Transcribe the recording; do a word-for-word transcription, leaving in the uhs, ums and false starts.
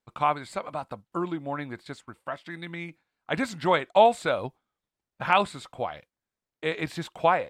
a coffee. There's something about the early morning that's just refreshing to me. I just enjoy it. Also, the house is quiet. It's just quiet.